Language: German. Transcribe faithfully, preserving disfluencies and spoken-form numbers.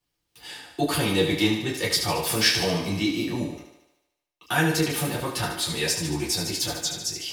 Ukraine beginnt mit Export von Strom in die E U. Ein Artikel von Epoch Times vom ersten Juli zweitausendzweiundzwanzig.